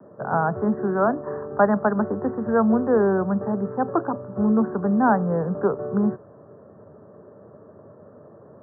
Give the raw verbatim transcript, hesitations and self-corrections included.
Uh, Shensuron, pada pada masa itu Shensuron mula mencari siapakah pembunuh sebenarnya untuk